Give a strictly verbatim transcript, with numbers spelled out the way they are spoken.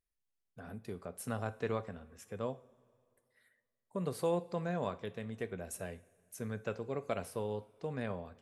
なんていうかつながってるわけなんですけど、今度そーっと目を開けてみてください。つむったところからそーっと目を開